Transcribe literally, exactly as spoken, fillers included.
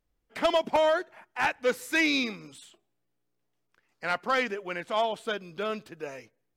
come apart at the seams. And I pray that when it's all said and done today,